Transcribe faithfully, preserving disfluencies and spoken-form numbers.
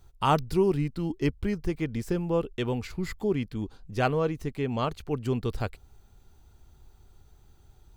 আর্দ্র ঋতু এপ্রিল থেকে ডিসেম্বর এবং শুষ্ক ঋতু জানুয়ারী থেকে মার্চ পর্যন্ত থাকে।